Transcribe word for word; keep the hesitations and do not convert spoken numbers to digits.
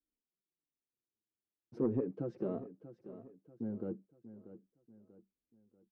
それ、確か、なんか、なんか、なんか、